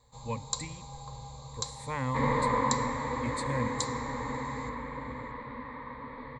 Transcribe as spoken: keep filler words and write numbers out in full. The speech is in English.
one deep, profound eternity.